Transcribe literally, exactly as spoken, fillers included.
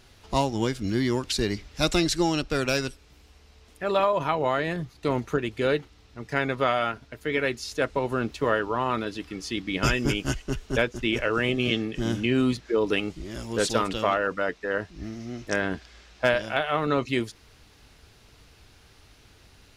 all the way from New York City. How things going up there, David? Hello, how are you? Doing pretty good. I'm kind of, uh, I figured I'd step over into Iran, as you can see behind me. That's the Iranian yeah. news building yeah, that's on fire it. back there. Mm-hmm. uh, yeah. I, I don't know if you've